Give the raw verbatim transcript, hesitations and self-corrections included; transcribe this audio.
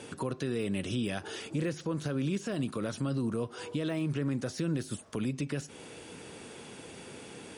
el corte de energía y responsabiliza a Nicolás Maduro y a la implementación de sus políticas